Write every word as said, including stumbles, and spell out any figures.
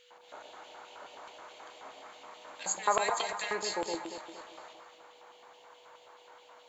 Основатель танцулы.